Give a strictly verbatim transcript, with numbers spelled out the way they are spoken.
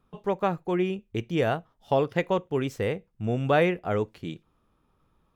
প্ৰকাশ কৰি এতিয়া শলঠেকত পৰিছে মুম্বাইৰ আৰক্ষী